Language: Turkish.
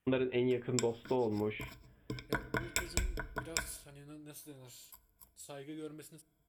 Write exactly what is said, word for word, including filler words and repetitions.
onların en yakın dostu olmuş. Yani bu kızın biraz hani nasıl denir, saygı görmesini